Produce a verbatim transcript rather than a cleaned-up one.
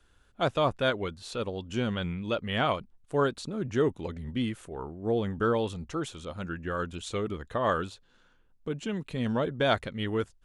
I thought that would settle Jim and let me out, for it's no joke lugging beef or rolling barrels and tierces a hundred yards or so to the cars. But Jim came right back at me with,